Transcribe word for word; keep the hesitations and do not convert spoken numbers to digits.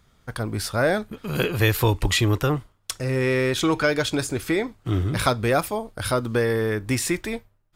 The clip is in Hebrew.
כאן בישראל. ואיפה פוגשים אותם? יש לנו כרגע שני סניפים, אחד ביפו, אחד ב-D-City.